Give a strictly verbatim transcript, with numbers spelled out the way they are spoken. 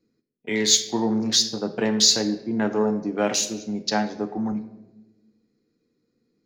És columnista de premsa i opinador en diversos mitjans de comunicació.